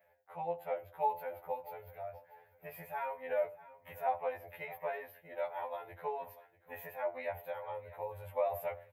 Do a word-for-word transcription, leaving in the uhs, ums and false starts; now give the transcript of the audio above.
Chord tones, chord tones, chord tones, guys. This is how, you know, guitar players and keys players, you know, outline the chords. This is how we have to outline the chords as well. So